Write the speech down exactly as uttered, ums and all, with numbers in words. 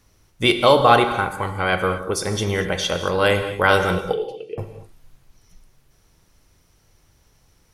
The L-body platform, however, was engineered by Chevrolet rather than the Oldsmobile.